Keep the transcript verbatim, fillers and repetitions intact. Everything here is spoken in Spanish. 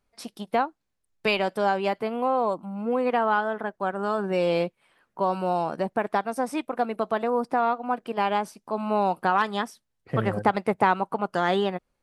chiquita, pero todavía tengo muy grabado el recuerdo de cómo despertarnos así, porque a mi papá le gustaba como alquilar así como cabañas, porque Genial. justamente estábamos como todo ahí